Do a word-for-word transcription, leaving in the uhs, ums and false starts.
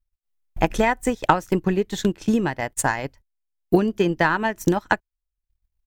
erklärt sich aus dem politischen Klima der Zeit und den damals noch